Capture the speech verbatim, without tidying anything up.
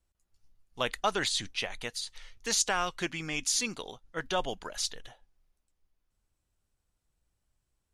Like other suit jackets, this style could be made single or double-breasted.